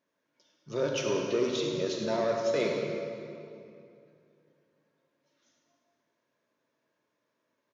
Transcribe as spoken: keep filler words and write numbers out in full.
Virtual dating is now a thing.